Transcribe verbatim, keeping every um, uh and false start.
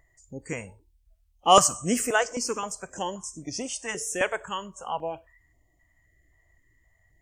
Okay. Also, nicht, vielleicht nicht so ganz bekannt. Die Geschichte ist sehr bekannt, aber